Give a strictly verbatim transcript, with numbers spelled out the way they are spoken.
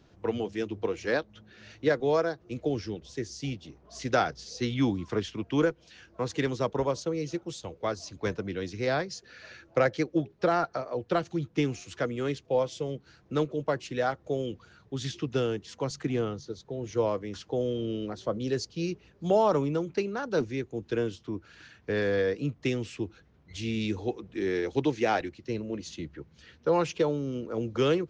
promovendo o projeto. E agora, em conjunto, CECID, cidades, C I U, infraestrutura, nós queremos a aprovação e a execução, quase cinquenta milhões de reais, para que o, tra... o tráfego intenso, os caminhões possam não compartilhar com os estudantes, com as crianças, com os jovens, com as famílias que moram e não tem nada a ver com o trânsito é, intenso de rodoviário que tem no município. Então, acho que é um, é um ganho.